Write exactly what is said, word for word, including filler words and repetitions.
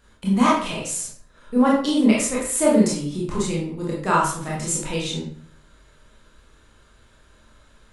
In that case, we might even expect seventy, he put in with a gasp of anticipation.